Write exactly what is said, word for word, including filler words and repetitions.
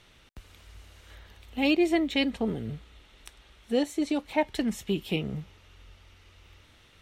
Ladies and gentlemen, this is your captain speaking.